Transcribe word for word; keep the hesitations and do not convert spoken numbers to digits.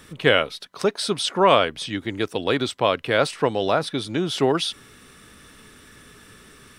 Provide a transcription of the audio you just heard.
Podcast. Click subscribe so you can get the latest podcast from Alaska's news source.